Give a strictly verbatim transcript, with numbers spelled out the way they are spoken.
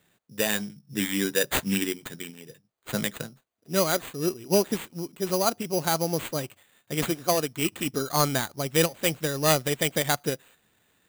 than the you that's needing to be needed. Does that make sense? No, absolutely. Well, because a lot of people have almost like, I guess we could call it a gatekeeper on that. Like, they don't think they're loved. They think they have to